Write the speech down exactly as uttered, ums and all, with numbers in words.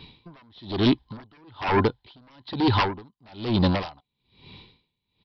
വംശജരിൽ മുദോൽ ഹൗഡ് ഹിമാചലി ഹൗഡും നല്ല ഇനങ്ങളാണ്.